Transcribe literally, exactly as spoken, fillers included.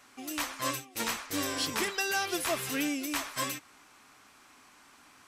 She give me loving for free.